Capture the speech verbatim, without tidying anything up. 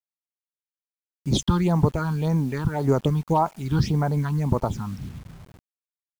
Historian bota den lehen lehergailu atomikoa Hiroshimaren gainean bota zen.